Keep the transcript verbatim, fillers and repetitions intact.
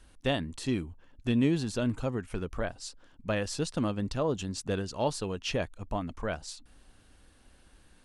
Then, too, the news is uncovered for the press by a system of intelligence that is also a check upon the press.